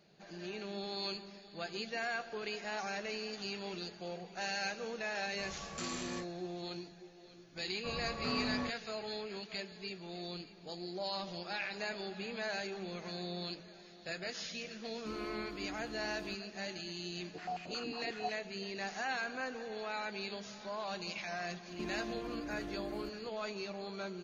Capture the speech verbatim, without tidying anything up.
وَإِذَا قُرِئَ عَلَيْهِمُ الْقُرْآنُ لَا يَسْجُدُونَ بَلِ الَّذِينَ كَفَرُوا يُكَذِّبُونَ وَاللَّهُ أَعْلَمُ بِمَا يُوعُونَ فَبَشِّرْهُم بِعَذَابٍ أَلِيمٍ إِلَّا الَّذِينَ آمَنُوا وَعَمِلُوا الصَّالِحَاتِ لَهُمْ أَجْرٌ غَيْرُ مَمْنُونٍ.